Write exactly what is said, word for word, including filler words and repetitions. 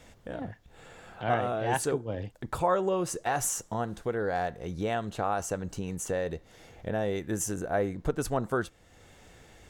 Yeah. yeah. All right, uh, ask so away. Carlos S on Twitter at Yamcha seventeen said, and I this is I put this one first.